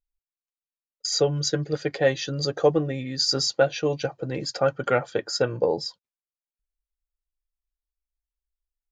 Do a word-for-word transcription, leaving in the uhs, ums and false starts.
Some simplifications are commonly used as special Japanese typographic symbols.